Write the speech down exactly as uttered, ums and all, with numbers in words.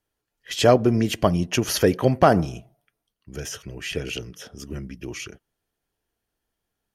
„Chciałbym mieć paniczu w swej kompanii!” — westchnął sierżant z głębi duszy.